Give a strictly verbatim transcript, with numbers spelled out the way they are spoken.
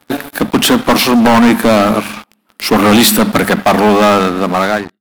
que potser pots ser bona i que surrealista, perquè parlo de, de Maragall.